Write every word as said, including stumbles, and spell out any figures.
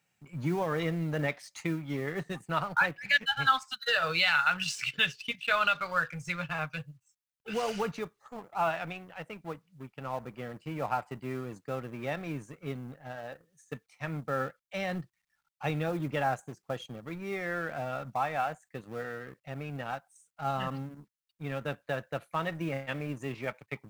you are in the next two years. It's not like I got nothing else to do. Yeah, I'm just gonna keep showing up at work and see what happens. Well, what you, uh, I mean, I think what we can all but guarantee you'll have to do is go to the Emmys in uh, September. And I know you get asked this question every year uh, by us because we're Emmy nuts. Um, you know, the, the the fun of the Emmys is you have to pick